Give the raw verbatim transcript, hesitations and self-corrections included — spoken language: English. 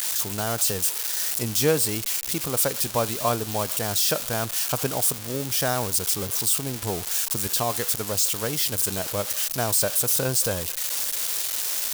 narrative. In Jersey, people affected by the island-wide gas shutdown have been offered warm showers at a local swimming pool, with the target for the restoration of the network now set for Thursday.